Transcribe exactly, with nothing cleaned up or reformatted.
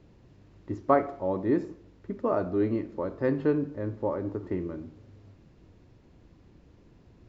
despite all this people are doing it for attention and for entertainment